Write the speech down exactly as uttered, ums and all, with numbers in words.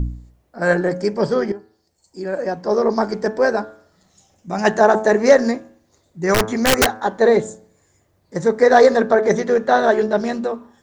al equipo suyo y a todos los más que usted pueda. Van a estar hasta el viernes de ocho y media a tres. Eso queda ahí en el parquecito que está del ayuntamiento